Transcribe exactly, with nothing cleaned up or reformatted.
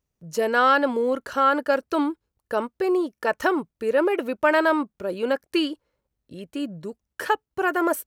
जनान् मूर्खान् कर्तुं कम्पेनी कथं पिरमिड्विपणनं प्रयुनक्ति इति दुःखप्रदम् अस्ति।